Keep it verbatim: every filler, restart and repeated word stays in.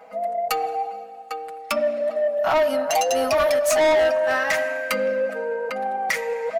Oh, you make me wanna turn back.